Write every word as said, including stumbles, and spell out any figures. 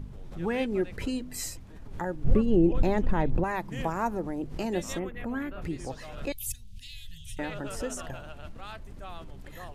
when your peeps are being anti-black, bothering innocent black people. It's so bad in San Francisco.